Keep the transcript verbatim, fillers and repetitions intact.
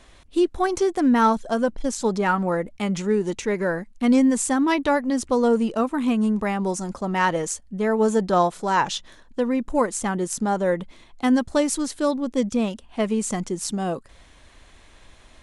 He pointed the mouth of the pistol downward and drew the trigger, and in the semi-darkness below the overhanging brambles and clematis, there was a dull flash. The report sounded smothered, and the place was filled with the dank, heavy-scented smoke.